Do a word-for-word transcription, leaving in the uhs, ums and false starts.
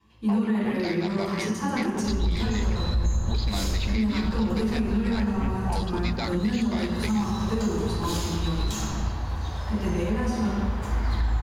이 노래를 일부러 다시 찾아 듣지 못하겠더라고요. 왜냐면 가끔 어디서 이 노래가 나와 정말 몇 년 전에 그 상황 그대로 묻어서 근데 매일 하시면